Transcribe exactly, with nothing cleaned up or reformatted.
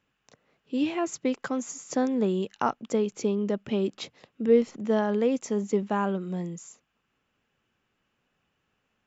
He has been consistently updating the page with the latest developments.